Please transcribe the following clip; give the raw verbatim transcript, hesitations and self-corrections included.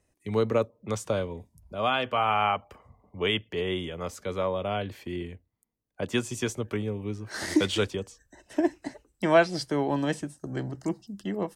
И мой брат настаивал. «Давай, пап, выпей», она сказала Ральфи. Отец, естественно, принял вызов. Это же отец. Не важно, что он носит с одной бутылки пива